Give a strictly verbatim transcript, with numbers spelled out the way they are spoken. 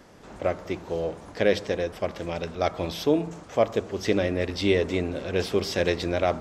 Practic o creștere foarte mare la consum, foarte puțină energie din resurse regenerabile.